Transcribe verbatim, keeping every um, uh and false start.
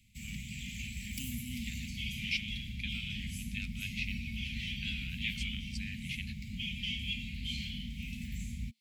يكسر أوزان يشيلها.